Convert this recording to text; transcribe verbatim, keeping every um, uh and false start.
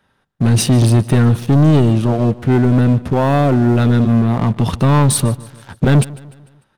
Ben, s'ils étaient infinis, ils auront plus le même poids, la même importance, même